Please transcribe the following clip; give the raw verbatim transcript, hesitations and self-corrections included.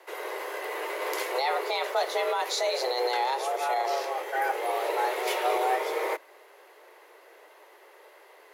Never can't put too much seasoning in there, that's for sure.